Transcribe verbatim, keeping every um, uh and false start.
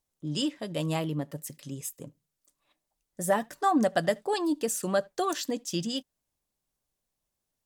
Лихо гоняли мотоциклисты. За окном на подоконнике суматошно чирикали